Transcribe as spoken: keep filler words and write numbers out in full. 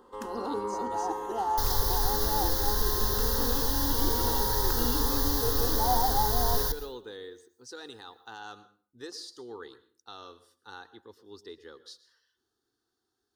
The good old days. So anyhow, um, this story of uh, April Fool's Day jokes